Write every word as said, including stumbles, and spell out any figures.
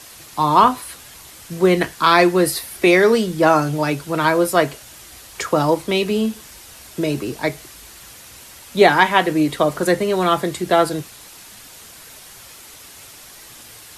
off when I was fairly young, like when I was like twelve, maybe, maybe I, yeah, I had to be twelve because I think it went off in two thousand